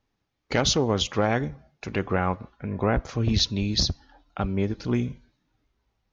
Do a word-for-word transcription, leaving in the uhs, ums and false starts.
Castle was dragged to the ground and grabbed for his knees immediately.